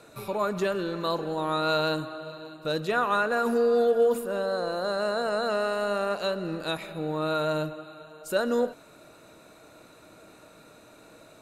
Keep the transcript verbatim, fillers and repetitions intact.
أخرج المرعى فجعله غثاء أحوى سنق